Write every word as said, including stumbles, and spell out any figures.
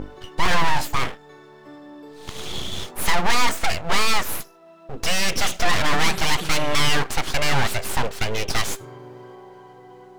that. So where's, where's, do you just do it in a regular thing now, Tiffany, or is it something you just